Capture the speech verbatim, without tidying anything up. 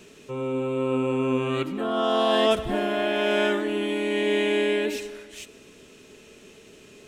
should not perish.